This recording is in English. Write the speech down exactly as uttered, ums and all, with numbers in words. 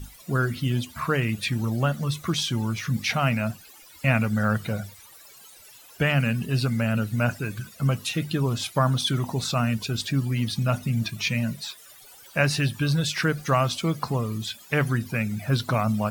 where he is prey to relentless pursuers from China and America. Bannon is a man of method, a meticulous pharmaceutical scientist who leaves nothing to chance. As his business trip draws to a close, everything has gone like